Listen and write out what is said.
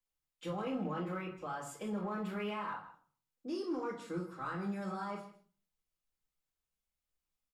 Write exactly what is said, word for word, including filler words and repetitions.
Join Wondery Plus in the Wondery app. Need more true crime in your life?